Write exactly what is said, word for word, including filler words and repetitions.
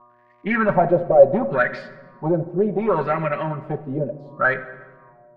Even if I just buy a duplex, within three deals, I'm going to own fifty units, right?